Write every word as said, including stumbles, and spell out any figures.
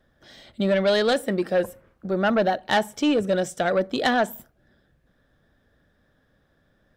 And you're going to really listen because remember that S T is going to start with the S.